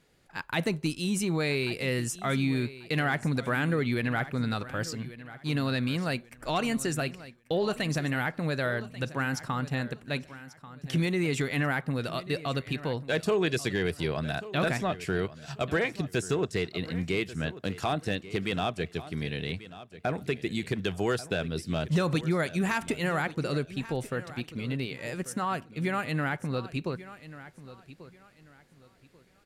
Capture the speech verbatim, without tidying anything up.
I think the easy way is, are you interacting with the brand or are you interacting with another person? You know what I mean? Like audiences, like all the things I'm interacting with are the brand's content. The, like the community is you're interacting with the other people. I totally disagree with you on that. Okay. That's not true. A brand can facilitate an engagement, and content can be an object of community. I don't think that you can divorce them as much. No, but you're right. You have to interact with other people for it to be community. If it's not, if you're not interacting with other people, if you're not interacting with other people, if you're not interacting with other people.